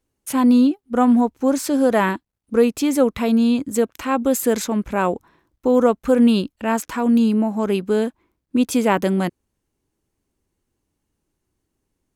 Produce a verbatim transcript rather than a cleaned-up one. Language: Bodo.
सानि ब्रह्मपुर सोहोरआ ब्रैथि जौथाइनि जोबथा बोसोर समफ्राव पौरवफोरनि राजथावनि महरैबो मिथिजादोंमोन।